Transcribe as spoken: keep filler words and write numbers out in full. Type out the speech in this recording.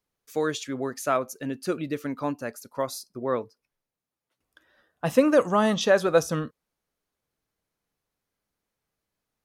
forestry works out in a totally different context across the world. I think that Ryan shares with us some